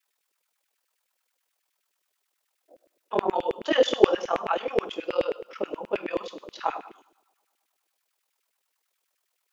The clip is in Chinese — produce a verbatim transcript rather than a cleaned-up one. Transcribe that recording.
我这也是我的想法，因为我觉得可能会没有什么差别。